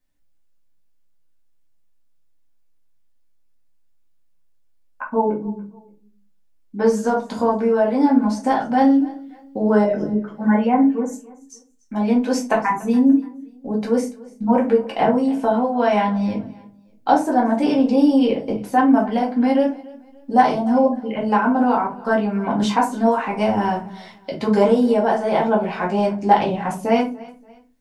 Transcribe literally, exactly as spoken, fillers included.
هو بالظبط هو بيورينا المستقبل و- ومليان تويست، مليان تويست حزين وتويست مربك قوي. فهو يعني اصلا لما تقري ليه اتسمى بلاك ميرور، لا يعني هو اللي عمله عبقري. م- مش حاسه ان هو حاجه تجاريه بقى زي اغلب الحاجات، لا يعني حاساه